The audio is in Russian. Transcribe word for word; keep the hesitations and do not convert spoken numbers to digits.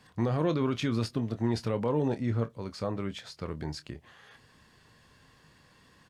Нагороди вручив заступник міністра оборони Ігор Олександрович Старобінський.